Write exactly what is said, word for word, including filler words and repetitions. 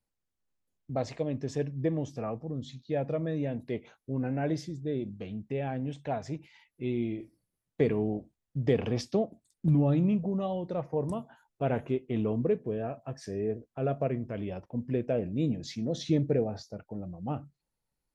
básicamente ser demostrado por un psiquiatra mediante un análisis de veinte años casi, eh, pero de resto no hay ninguna otra forma para que el hombre pueda acceder a la parentalidad completa del niño, si no siempre va a estar con la mamá.